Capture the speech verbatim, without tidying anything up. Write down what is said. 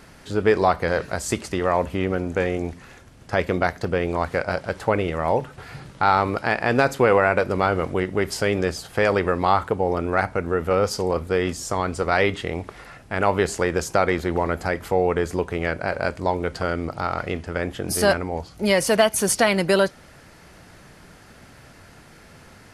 It's a bit like a sixty-year-old human being taken back to being like a twenty-year-old. Um, and that's where we're at at the moment. We, we've seen this fairly remarkable and rapid reversal of these signs of ageing. And obviously the studies we want to take forward is looking at, at, at longer-term uh, interventions so, in animals. Yeah, so that's sustainability.